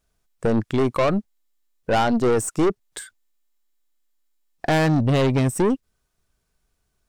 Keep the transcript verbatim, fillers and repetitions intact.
then click on run JavaScript, and here you can see